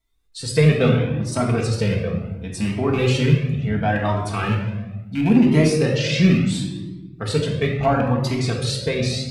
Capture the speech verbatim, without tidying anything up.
Sustainability. Let's talk about sustainability. It's an important issue. You hear about it all the time. You wouldn't guess that shoes are such a big part of what takes up space